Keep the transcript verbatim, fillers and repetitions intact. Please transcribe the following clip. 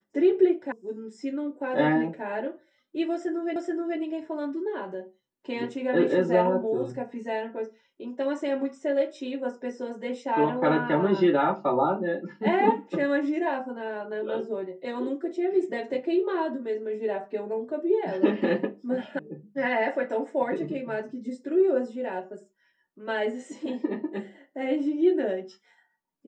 triplicar, se não É, quadruplicaram, e você não vê, você não vê ninguém falando nada. Que antigamente e- fizeram exato. música, fizeram coisa. Então, assim, é muito seletivo, as pessoas deixaram Colocaram até uma a. girafa lá, né? É, tinha uma girafa na, na Amazônia. Eu nunca tinha visto, deve ter queimado mesmo a girafa, porque eu nunca vi ela. Mas, é, foi tão forte a queimada que destruiu as girafas. Mas, assim, é indignante.